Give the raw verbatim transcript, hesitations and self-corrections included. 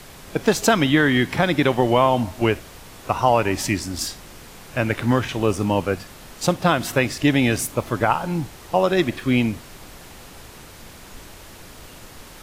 At this time of year, you kind of get overwhelmed with the holiday seasons and the commercialism of it. Sometimes Thanksgiving is the forgotten holiday between